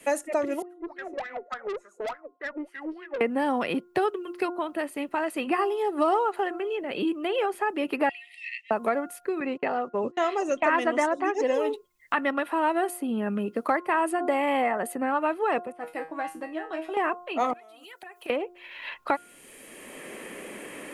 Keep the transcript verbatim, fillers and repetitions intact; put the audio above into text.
Parece que tá vendo. Não, e todo mundo que eu conto assim fala assim, galinha voa. Eu falei, menina, e nem eu sabia que galinha voa. Agora eu descobri que ela voa. Não, mas eu a asa dela tá grande. Não. A minha mãe falava assim, amiga, corta a asa dela, senão ela vai voar. Eu pensava que era a conversa da minha mãe. Eu falei, ah, mãe, ah. Tadinha, pra quê? Corta